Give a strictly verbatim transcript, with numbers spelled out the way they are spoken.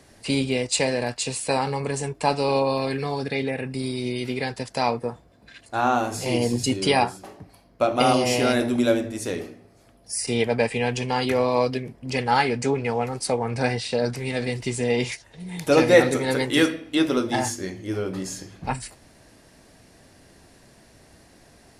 fighe, eccetera. C'è sta- hanno presentato il nuovo trailer di, di Grand Theft Auto, Ah, sì, e sì, il sì, l'ho G T A. visto. Pa- ma uscirà nel E duemilaventisei. sì, vabbè, fino a gennaio, du- gennaio, giugno, qua non so quando esce il duemilaventisei. Te l'ho Cioè, fino al detto, te- duemilaventisei. io, io te lo Eh. dissi, io te lo dissi.